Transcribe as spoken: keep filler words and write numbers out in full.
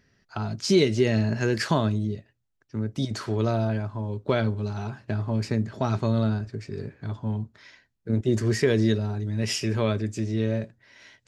啊借鉴他的创意，什么地图啦，然后怪物啦，然后甚至画风啦，就是然后用地图设计啦，里面的石头啊，就直接